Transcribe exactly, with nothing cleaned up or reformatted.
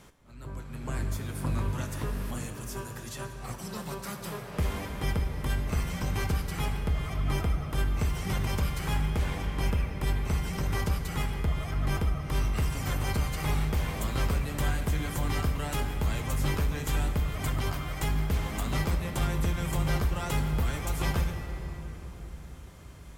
Она поднимает телефон от брата. Мои пацаны кричат: Акуна Матата.